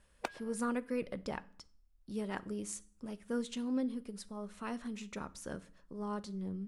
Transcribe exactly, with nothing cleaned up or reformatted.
He was not a great adept, yet at least, like those gentlemen who can swallow five hundred drops of laudanum,